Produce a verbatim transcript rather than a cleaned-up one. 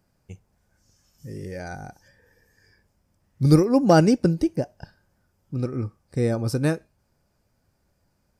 Iya. Menurut lu money penting gak? Menurut lu? Kayak maksudnya